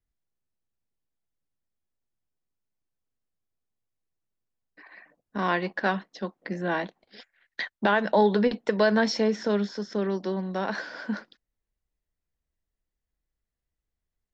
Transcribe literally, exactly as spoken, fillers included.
Harika, çok güzel. Ben oldu bitti bana şey sorusu sorulduğunda